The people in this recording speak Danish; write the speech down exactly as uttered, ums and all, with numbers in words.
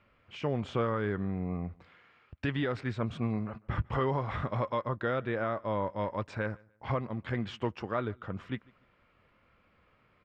Så øhm, det vi også ligesom sådan prøver at, at, at gøre, det er at, at, at tage hånd omkring det strukturelle konflikt.